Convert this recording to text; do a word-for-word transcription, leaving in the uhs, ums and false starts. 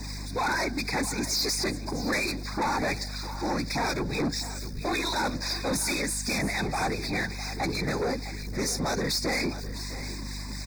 Why? Because it's just a great product. Holy cow, do we, we love Osea Skin and Body Care. And you know what? This Mother's Day,